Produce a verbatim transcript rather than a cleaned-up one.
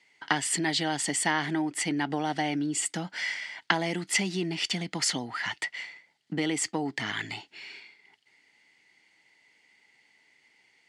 a snažila se sáhnout si na bolavé místo, ale ruce ji nechtěly poslouchat. Byly spoutány.